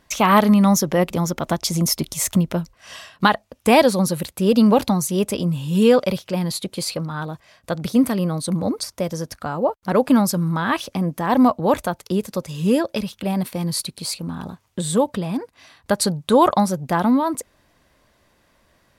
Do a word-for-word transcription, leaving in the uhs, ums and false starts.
scharen in onze buik die onze patatjes in stukjes knippen. Maar tijdens onze vertering wordt ons eten in heel erg kleine stukjes gemalen. Dat begint al in onze mond tijdens het kauwen, maar ook in onze maag en darmen wordt dat eten tot heel erg kleine fijne stukjes gemalen. Zo klein dat ze door onze darmwand